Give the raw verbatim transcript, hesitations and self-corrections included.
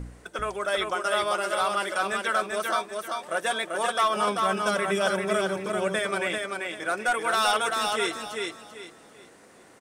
కూడా ఈ బండరావరం గ్రామానికి అందించడం కోసం ప్రజల్ని కోరుతా ఉన్నాం. ప్రణతారెడ్డి గారు ఓటేయమని మీరందరూ కూడా ఆలోచించి